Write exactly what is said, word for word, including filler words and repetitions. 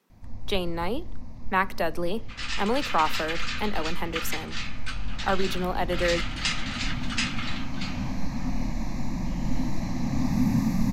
Jane Knight, Mac Dudley, Emily Crawford, and Owen Henderson. Our regional editor